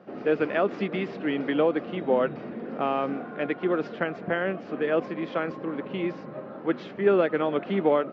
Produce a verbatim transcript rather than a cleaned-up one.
There's an L C D screen below the keyboard, um, and the keyboard is transparent, so the L C D shines through the keys, which feel like a normal keyboard.